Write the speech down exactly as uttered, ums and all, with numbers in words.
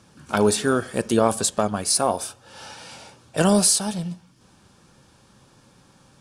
I was here at the office by myself, and all of a sudden,